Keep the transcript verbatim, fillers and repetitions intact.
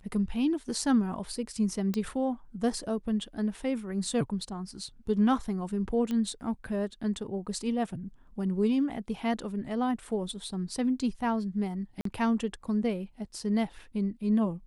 The campaign of the summer of sixteen seventy-four thus opened under favouring circumstances, but nothing of importance occurred until August eleventh, when William, at the head of an allied force of some seventy thousand men, encountered Condé at Seneffe in Hainault.